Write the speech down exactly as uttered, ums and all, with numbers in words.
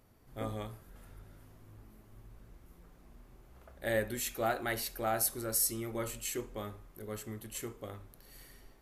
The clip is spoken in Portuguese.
Aham. É, dos clá- mais clássicos assim, eu gosto de Chopin. Eu gosto muito de Chopin.